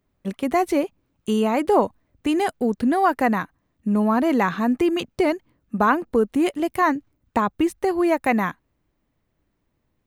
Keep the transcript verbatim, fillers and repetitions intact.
ᱧᱮᱞ ᱠᱮᱫᱟ ᱡᱮ ᱮ ᱟᱭ ᱫᱚ ᱛᱤᱱᱟᱹᱜ ᱩᱛᱱᱟᱹᱣ ᱟᱠᱟᱱᱟ ᱾ ᱱᱚᱶᱟ ᱨᱮ ᱞᱟᱦᱟᱱᱛᱤ ᱢᱤᱫᱴᱟᱝ ᱵᱟᱝ ᱯᱟᱹᱛᱭᱟᱹᱜ ᱞᱮᱠᱟᱱ ᱛᱟᱹᱯᱤᱥ ᱛᱮ ᱦᱩᱭ ᱟᱠᱟᱱᱟ ᱾